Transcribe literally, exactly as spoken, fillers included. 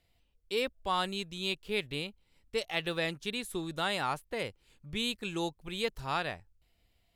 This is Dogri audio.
एह् पानी दियें खेढें ते एडवेंचरी सुविधाएं आस्तै बी इक लोकप्रिय थाह्‌र ऐ।